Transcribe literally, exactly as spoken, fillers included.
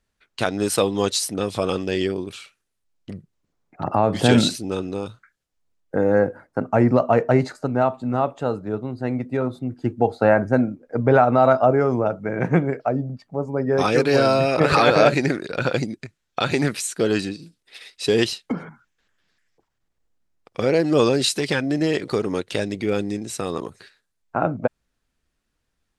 Kendini savunma açısından falan da iyi olur. Abi Güç sen açısından da. e, sen ayıla, ay, ayı çıksa ne yapacağız ne yapacağız diyordun. Sen gidiyorsun kickboksa yani sen belanı ara, arıyorsun zaten. Yani ayının çıkmasına gerek Hayır yok ya. bence. A- Aynı, aynı, aynı psikoloji. Şey, önemli olan işte kendini korumak, kendi güvenliğini sağlamak. Abi